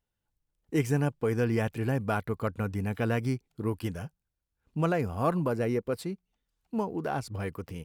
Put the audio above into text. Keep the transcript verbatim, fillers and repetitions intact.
एकजना पैदल यात्रीलाई बाटो कट्न दिनका लागि रोकिँदा मलाई हर्न बजाइएपछि म उदास भएको थिएँ।